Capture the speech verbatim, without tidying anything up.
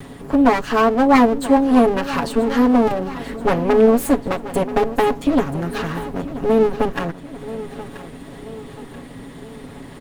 คุณหมอคะเมื่อวานช่วงเย็นนะคะช่วงห้าโมงเหมือนมันรู้สึกแบบเจ็บแป๊บๆที่หลังนะคะไม่รู้เป็นอะไร